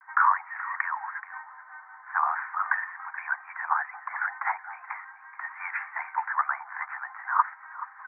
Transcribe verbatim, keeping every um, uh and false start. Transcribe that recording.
kinds of skills. So our focus would be on utilising different techniques to see if she's able to remain vigilant enough.